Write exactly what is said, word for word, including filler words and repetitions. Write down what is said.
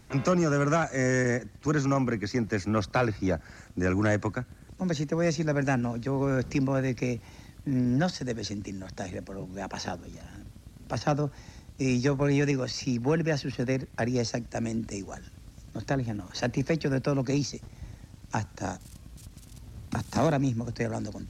Antonio, de verdad, eh, ¿tú eres un hombre que sientes nostalgia de alguna época? Hombre, si te voy a decir la verdad, no. Yo estimo de que no se debe sentir nostalgia por lo que ha pasado ya. Pasado, y yo, porque yo digo, si vuelve a suceder, haría exactamente igual. Nostalgia no. Satisfecho de todo lo que hice hasta, hasta ahora mismo que estoy hablando contigo.